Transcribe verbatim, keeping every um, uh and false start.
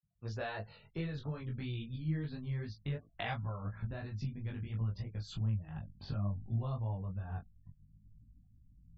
is that it is going to be years and years, if ever, that it's even going to be able to take a swing at. So, love all of that.